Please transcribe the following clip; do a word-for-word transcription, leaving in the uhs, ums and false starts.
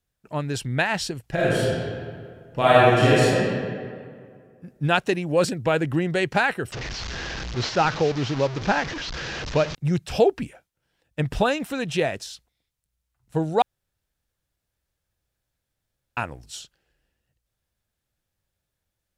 on this massive pedestal by the Jason. Not that he wasn't by the Green Bay Packer fans, the stockholders who love the Packers, but utopia. And playing for the Jets, for Ronald's,